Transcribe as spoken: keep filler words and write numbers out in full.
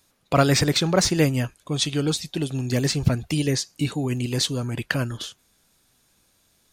Para la selección brasileña, consiguió los títulos mundiales infantiles y juveniles sudamericanos.